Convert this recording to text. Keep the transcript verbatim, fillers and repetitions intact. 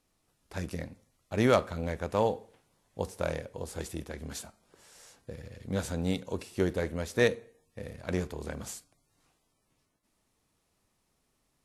体験あるいは考え方をお伝えをさせていただきました。えー、皆さんにお聞きをいただきまして、えー、ありがとうございます。